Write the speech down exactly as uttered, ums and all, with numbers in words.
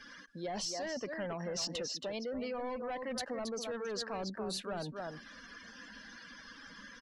Yes, sir, the colonel hastened to explain. In the old records, Columbus River is called Goose Run.